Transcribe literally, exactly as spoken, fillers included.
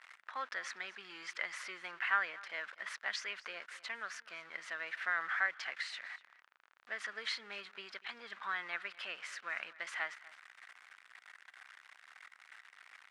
Poultice may be used as soothing palliative, especially if the external skin is of a firm, hard texture. Resolution may be dependent upon in every case where A B I S has